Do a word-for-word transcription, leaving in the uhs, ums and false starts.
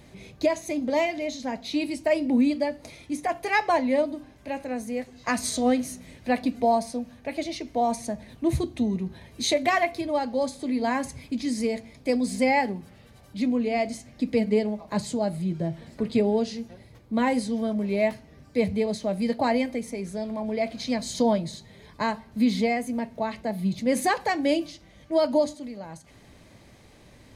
que a Assembleia Legislativa está imbuída, está trabalhando para trazer ações para que possam, para que a gente possa, no futuro, chegar aqui no Agosto Lilás e dizer, temos zero de mulheres que perderam a sua vida, porque hoje mais uma mulher perdeu a sua vida, quarenta e seis anos, uma mulher que tinha sonhos, a vigésima quarta vítima, exatamente no Agosto Lilás.